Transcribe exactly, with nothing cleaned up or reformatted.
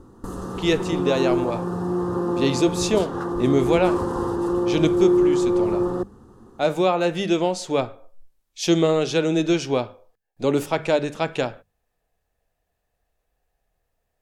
Qu'y a-t-il derrière moi? Vieilles options, et me voilà. Je ne peux plus ce temps-là. Avoir la vie devant soi, chemin jalonné de joie, dans le fracas des tracas.